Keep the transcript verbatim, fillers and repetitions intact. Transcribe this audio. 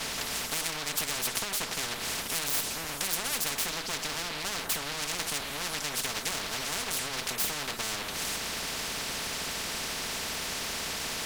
Even when we get to guys a close-up here, is these lines actually look like they're all marked to really indicate where everything's going to go. And I was really concerned about